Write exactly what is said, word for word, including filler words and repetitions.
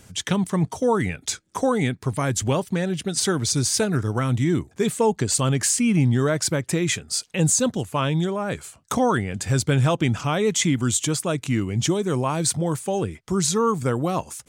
come from Corient. Corient provides wealth management services centered around you. They focus on exceeding your expectations and simplifying your life. Corient has been helping high achievers just like you enjoy their lives more fully, preserve their wealth,